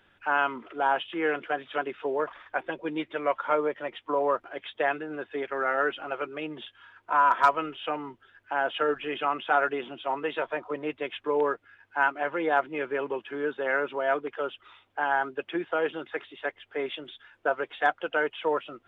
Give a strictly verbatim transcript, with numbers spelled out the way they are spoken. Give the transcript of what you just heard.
um, last year in twenty twenty-four. I think we need to look how we can explore extending the theatre hours, and if it means uh, having some uh, surgeries on Saturdays and Sundays, I think we need to explore um, every avenue available to us there as well, because um, the two thousand sixty-six patients that have accepted outsourcing